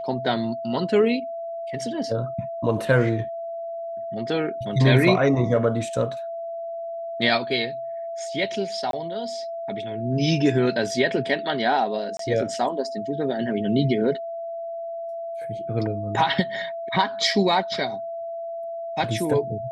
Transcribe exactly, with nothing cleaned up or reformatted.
kommt dann Monterey. Kennst du das? Ja, Monterey. Monter Monterey. Den Verein nicht, aber die Stadt. Ja, okay. Seattle Sounders habe ich noch nie gehört. Also Seattle kennt man ja, aber Seattle ja. Sounders, den Fußballverein, habe ich noch nie gehört. Völlig irrelevant. Pa Pachuacha. Pachu